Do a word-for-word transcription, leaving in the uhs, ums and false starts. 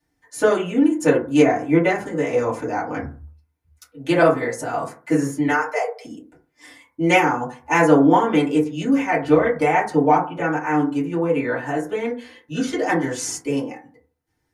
So you need to yeah, you're definitely the a-hole for that one. Get over yourself, 'cause it's not that deep. Now, as a woman, if you had your dad to walk you down the aisle and give you away to your husband, you should understand.